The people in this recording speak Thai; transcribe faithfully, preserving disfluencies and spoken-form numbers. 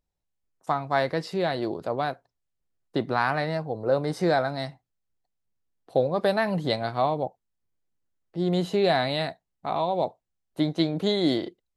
ฟังไปก็เชื่ออยู่แต่ว่าสิบล้านอะไรเนี่ยผมเริ่มไม่เชื่อแล้วไงผมก็ไปนั่งเถียงกับเขาบอกพี่ไม่เชื่ออย่างเงี้ยเขาก็บอกจริงๆพี่